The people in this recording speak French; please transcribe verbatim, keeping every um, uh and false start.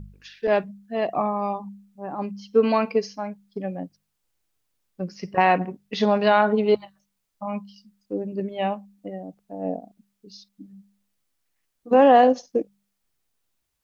Je fais à peu près un, ouais, un petit peu moins que cinq kilomètres. Donc c'est pas, beau- j'aimerais bien arriver à cinq sur une demi-heure et après, euh, plus. Voilà, c'est